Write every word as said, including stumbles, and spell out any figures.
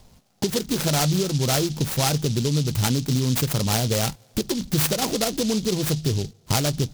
कुफ्र की खराबी और बुराई कुफ्फार के दिलों में बिठाने के लिए उनसे फरमाया गया कि तुम किस तरह खुदा के मुनकिर हो सकते हो, हालांकि